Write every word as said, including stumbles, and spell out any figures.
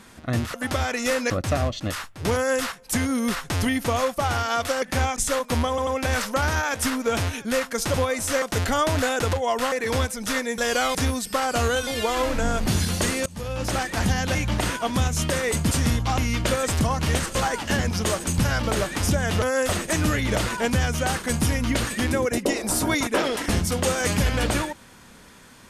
Ein kurzer One, two, three, four, five. The car, so come on, let's ride to the liquor store. He said the corner. The boy already want some gin and let out juice, but I really wanna be a buzz like a Halleck. I must stay cheap, because talk is like Angela, Pamela, Sandra, and Rita. And as I continue, you know they're getting sweeter. So what can I do?